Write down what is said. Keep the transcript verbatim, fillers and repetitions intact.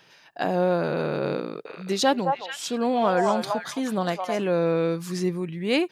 Heu, déjà donc selon, heu, l'entreprise dans laquelle, heu, vous évoluez,